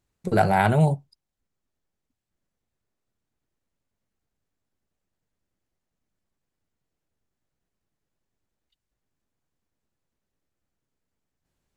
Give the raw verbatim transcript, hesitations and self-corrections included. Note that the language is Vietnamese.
lạ lạ đúng không?